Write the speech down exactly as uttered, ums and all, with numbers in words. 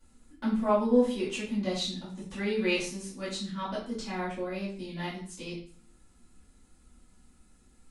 and probable future condition of the three races which inhabit the territory of the United States.